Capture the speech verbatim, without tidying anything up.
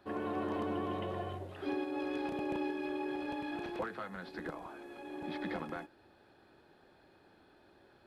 forty-five minutes to go. You should be coming back.